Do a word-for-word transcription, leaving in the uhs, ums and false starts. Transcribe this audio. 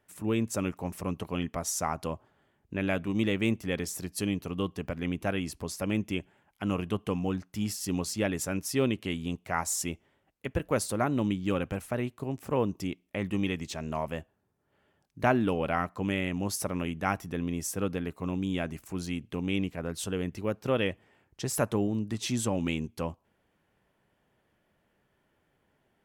influenzano il confronto con il passato. Nel duemilaventi le restrizioni introdotte per limitare gli spostamenti hanno ridotto moltissimo sia le sanzioni che gli incassi, e per questo l'anno migliore per fare i confronti è il duemiladiciannove. Da allora, come mostrano i dati del Ministero dell'Economia diffusi domenica dal Sole ventiquattro Ore, c'è stato un deciso aumento.